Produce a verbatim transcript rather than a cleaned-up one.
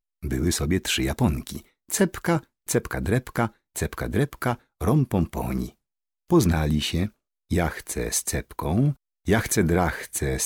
Były sobie trzy Japonki. Cepka, Cepka Drepka, Cepka Drepka, Rompomponi. Poznali się. Ja chcę z Cepką, ja chcę drachcę